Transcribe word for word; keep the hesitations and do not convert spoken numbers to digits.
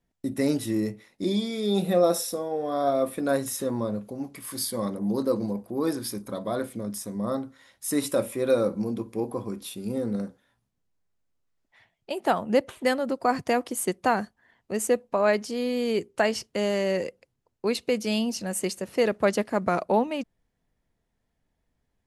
Entendi. E em relação a finais de semana, como que funciona? Muda alguma coisa? Você trabalha final de semana? Sexta-feira muda um pouco a rotina? Então, dependendo do quartel que se tá, você pode. Tá, es- é, o expediente na sexta-feira pode acabar ou meio